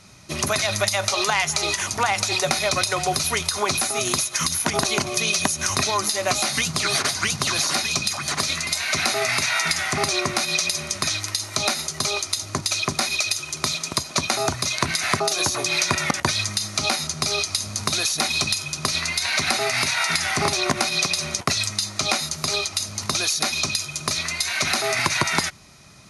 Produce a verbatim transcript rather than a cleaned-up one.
Forever everlasting, blasting the paranormal frequencies, freaking these words that I speak, you speak, you speak. Listen, listen, listen.